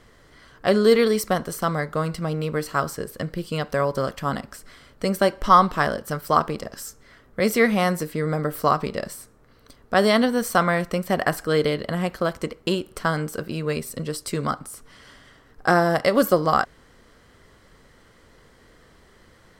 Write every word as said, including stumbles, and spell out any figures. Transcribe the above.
I literally spent the summer going to my neighbors' houses and picking up their old electronics, things like Palm Pilots and floppy disks. Raise your hands if you remember floppy disks. By the end of the summer, things had escalated and I had collected eight tons of e-waste in just two months. Uh, it was a lot.